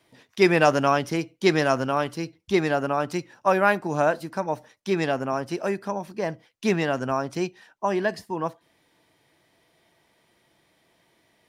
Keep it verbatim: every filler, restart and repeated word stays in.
Give me another ninety. Give me another ninety. Give me another ninety. Oh, your ankle hurts. You've come off. Give me another ninety. Oh, you come off again. Give me another ninety. Oh, your leg's fallen off.